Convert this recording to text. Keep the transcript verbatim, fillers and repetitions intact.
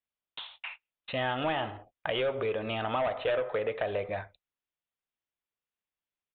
Ceng angwen aye obedo nino ma wacito kwede ka lega.